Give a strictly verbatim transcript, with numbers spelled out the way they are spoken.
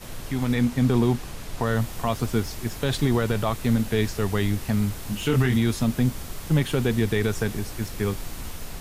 human in, in the loop for processes, especially where they're document based or where you can should review something to make sure that your data set is, is built